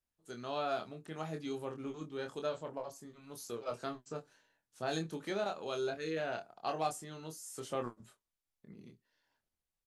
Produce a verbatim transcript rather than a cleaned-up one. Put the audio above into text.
ان هو ممكن واحد يوفرلود وياخدها في اربع سنين ونص بقى خمسة. فهل انتوا كده ولا هي اربع سنين ونص شرب يعني؟